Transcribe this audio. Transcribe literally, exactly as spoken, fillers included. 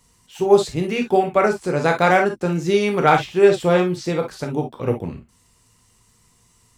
سُہ اوس ہیٚنٛدۍ قوم پرست رضاکارانہٕ تنظیٖم راشٹریہ سویم سیوک سنگھُک رُکُن۔